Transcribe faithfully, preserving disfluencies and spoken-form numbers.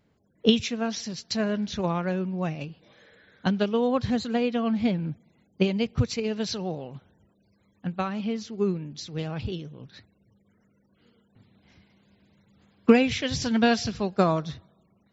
Each of us has turned to our own way, and the Lord has laid on him the iniquity of us all, and by his wounds we are healed. Gracious and merciful God,